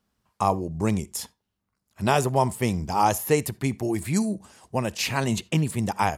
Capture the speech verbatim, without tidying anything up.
I will bring it. And that's the one thing that I say to people, if you want to challenge anything that I